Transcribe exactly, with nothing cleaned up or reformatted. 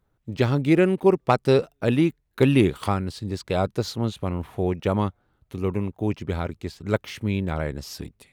جہانگیرن کوٚر پتہٕ علی کُلی خان سٕنٛدِس قیادتس منٛز پنُن فوج جمع تہٕ لوٚڑُن کوچ بہار کِس لکشمی نارائنس سۭتۍ۔